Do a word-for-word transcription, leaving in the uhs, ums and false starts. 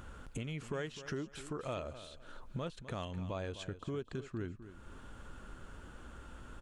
Any fresh troops for us must come by a circuitous route.